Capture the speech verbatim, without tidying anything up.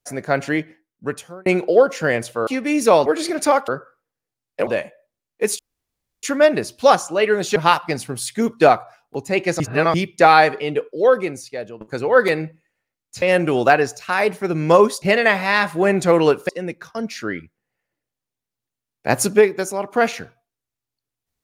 in the country, returning or transfer Q Bs all. We're just going to talk to her all day. It's tremendous. Plus, later in the show, Hopkins from Scoop Duck will take us on a deep dive into Oregon's schedule because Oregon, FanDuel, that is tied for the most ten and a half win total in the country. That's a big, that's a lot of pressure.